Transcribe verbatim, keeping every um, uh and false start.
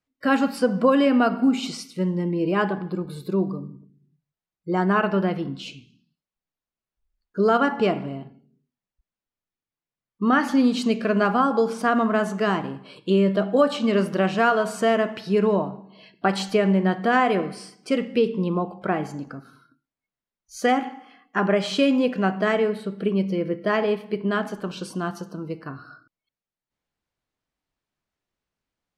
кажутся более могущественными рядом друг с другом. Леонардо да Винчи. Глава первая. Масленичный карнавал был в самом разгаре, и это очень раздражало сэра Пьеро. Почтенный нотариус терпеть не мог праздников. «Сэр» — обращение к нотариусу, принятое в Италии в пятнадцатом-шестнадцатом веках.